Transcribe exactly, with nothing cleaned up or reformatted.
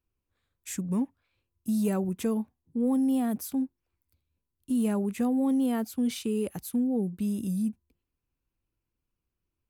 ṣùgbọ́n iyì àwùjọ wọn ní àtún iyì àwùjọ wọn ní àtúnṣe àtúnwò bí iyì